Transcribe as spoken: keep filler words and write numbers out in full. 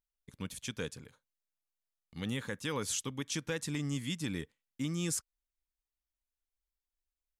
в читателях. Мне хотелось, чтобы читатели не видели и не искали